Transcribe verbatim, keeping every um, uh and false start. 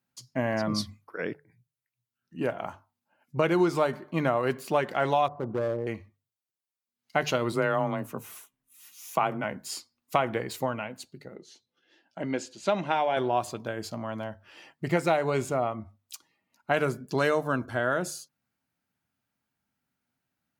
And sounds great. Yeah. But it was like, you know, it's like I lost a day. Actually, I was there only for f- five nights, five days, four nights, because I missed, somehow I lost a day somewhere in there because I was, um, I had a layover in Paris.